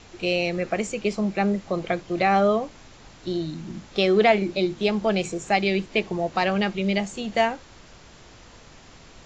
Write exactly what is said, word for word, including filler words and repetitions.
que me parece que es un plan descontracturado y que dura el, el tiempo necesario, viste, como para una primera cita.